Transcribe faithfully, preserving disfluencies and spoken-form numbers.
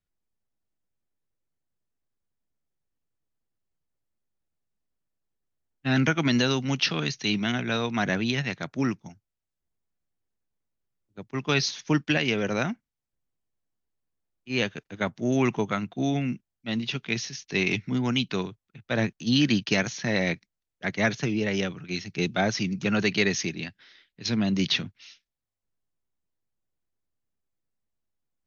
Me han recomendado mucho este, y me han hablado maravillas de Acapulco. Acapulco es full playa, ¿verdad? Y Ac- Acapulco, Cancún, me han dicho que es este, es muy bonito. Es para ir y quedarse a, a quedarse a vivir allá, porque dice que vas y ya no te quieres ir ya. Eso me han dicho.